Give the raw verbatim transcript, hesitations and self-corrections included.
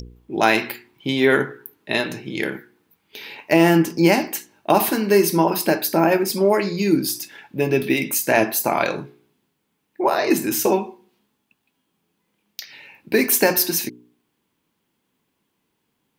like here and here. And yet, often the small step style is more used than the big step style. Why is this so? Big step specific